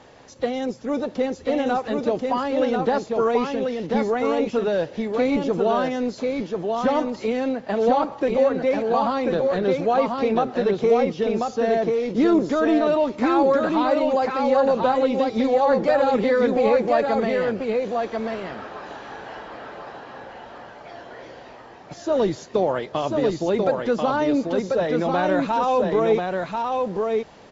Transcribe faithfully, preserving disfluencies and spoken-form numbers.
Stands through the tents, in and out until finally, in desperation, he ran to the cage of lions, jumped in and locked the gate behind him. And his wife came up to the cage and said, "You dirty little coward, hiding like the yellow belly that you are, get out here and behave like a man." Silly story, obviously, but designed to say, no matter how great, no matter how great.